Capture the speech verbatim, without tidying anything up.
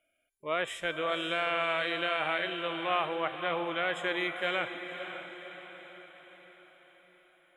وأشهد أن لا إله إلا الله وحده لا شريك له